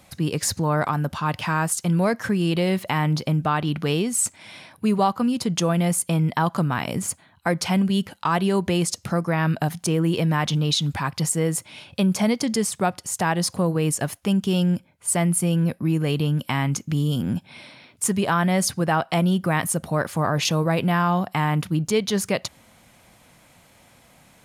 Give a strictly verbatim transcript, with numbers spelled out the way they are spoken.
we explore on the podcast in more creative and embodied ways, we welcome you to join us in Alchemize, our ten-week audio-based program of daily imagination practices intended to disrupt status quo ways of thinking, sensing, relating, and being. To be honest, without any grant support for our show right now, and we did just get to